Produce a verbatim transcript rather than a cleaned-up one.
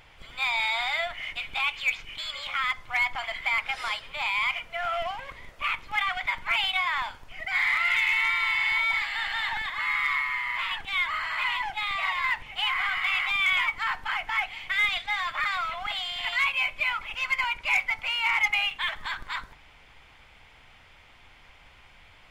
No? Is that your steamy hot breath on the back of my neck? No! That's what I was afraid of! Back up! Back up! It won't back up! Shut up, my leg! I love Halloween! I do too, even though it scares the pee out of me!